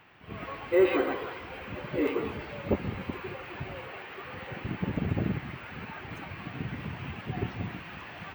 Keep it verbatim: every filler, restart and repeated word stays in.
एक मिनट एक मिनट